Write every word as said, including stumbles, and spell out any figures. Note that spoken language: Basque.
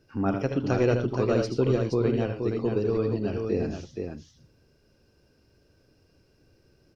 Markatuta geratuko da historiako orain arteko beroenen artean.